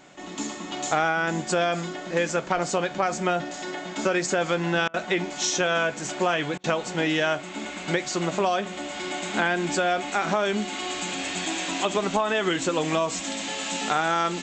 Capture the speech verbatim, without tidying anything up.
And um, here's a Panasonic Plasma thirty-seven inch uh, uh, display, which helps me uh, mix on the fly. And um, at home, I've gone the Pioneer route at long last. Um,